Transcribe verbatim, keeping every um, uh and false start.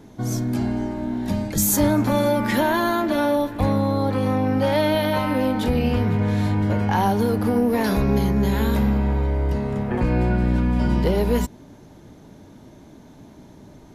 A simple kind of ordinary dream, but I look around me now and everything